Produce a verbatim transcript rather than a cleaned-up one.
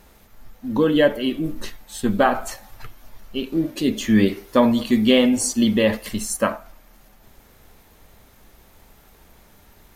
Goliath et Hook se battent et Hook est tué, tandis que Gaines libère Krista.